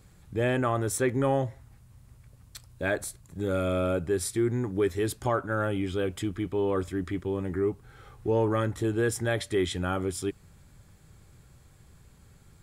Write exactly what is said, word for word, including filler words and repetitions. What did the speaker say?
Then on the signal, that's the, the student with his partner. I usually have two people or three people in a group. Will run to this next station, obviously.